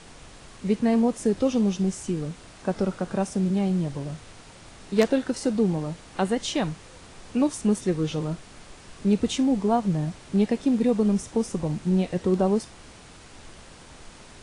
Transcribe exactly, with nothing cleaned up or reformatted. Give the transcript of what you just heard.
Ведь на эмоции тоже нужны силы, которых как раз у меня и не было. Я только все думала, а зачем? Ну, в смысле выжила. Не почему главное, никаким гребаным способом мне это удалось